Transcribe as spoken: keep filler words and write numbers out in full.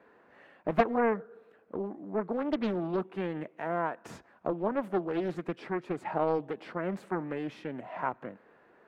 And that we're, we're going to be looking at uh, one of the ways that the church has held that transformation happens.